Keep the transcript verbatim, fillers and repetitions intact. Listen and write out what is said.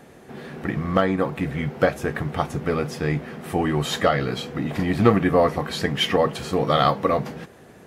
but it may not give you better compatibility for your scalers. But you can use another device like a Sync Stripe to sort that out. But I'm